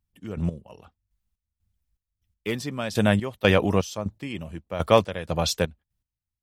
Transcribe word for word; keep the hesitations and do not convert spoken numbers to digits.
yön muualla. Ensimmäisenä johtaja Uros Santino hyppää kaltereita vasten,